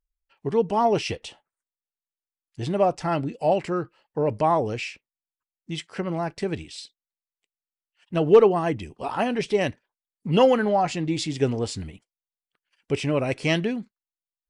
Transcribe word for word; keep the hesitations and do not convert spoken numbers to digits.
or to abolish it. Isn't it about time we alter or abolish these criminal activities? Now, what do I do? Well, I understand no one in Washington, D C is going to listen to me. But you know what I can do?